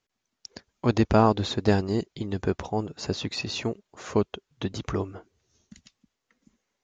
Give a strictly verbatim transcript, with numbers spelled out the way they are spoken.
Au départ de ce dernier, il ne peut prendre sa succession faute de diplôme.